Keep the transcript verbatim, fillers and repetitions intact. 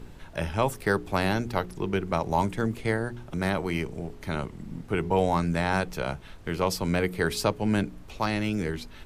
A health care plan, talked a little bit about long-term care. On that, we will kind of put a bow on that. Uh, there's also Medicare supplement planning. There's